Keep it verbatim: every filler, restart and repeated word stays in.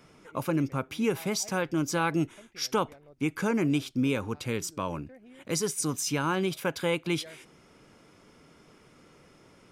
auf einem Papier festhalten und sagen, stopp, wir können nicht mehr Hotels bauen. Es ist sozial nicht verträglich.